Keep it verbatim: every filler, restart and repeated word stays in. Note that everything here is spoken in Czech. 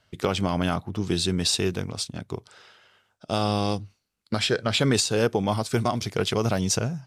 říkala, že máme nějakou tu vizi, misi, tak vlastně jako uh, naše, naše mise je pomáhat firmám překračovat hranice